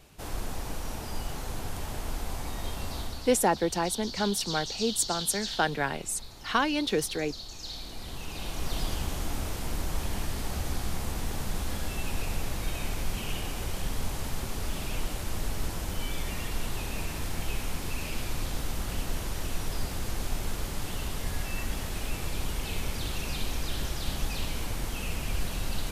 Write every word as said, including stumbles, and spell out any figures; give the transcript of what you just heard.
This advertisement comes from our paid sponsor, Fundrise. High interest rate.